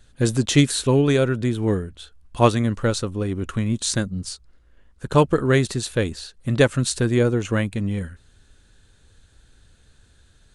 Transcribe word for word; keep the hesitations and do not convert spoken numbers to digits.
As the chief slowly uttered these words, pausing impressively between each sentence, the culprit raised his face, in deference to the other's rank and years.